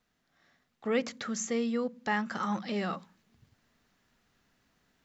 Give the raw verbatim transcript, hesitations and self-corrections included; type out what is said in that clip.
Great to see you back on air.